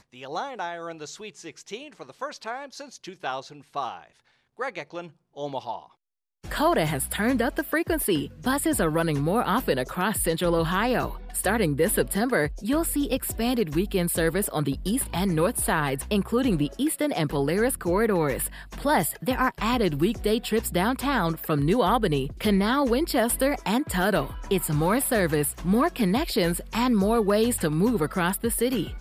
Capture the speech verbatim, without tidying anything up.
The Illini are in the Sweet sixteen for the first time since two thousand five. Greg Eklund, Omaha. Coda has turned up the frequency. Buses are running more often across Central Ohio. Starting this September, you'll see expanded weekend service on the east and north sides, including the Eastern and Polaris corridors. Plus, there are added weekday trips downtown from New Albany, Canal, Winchester, and Tuttle. It's more service, more connections, and more ways to move across the city.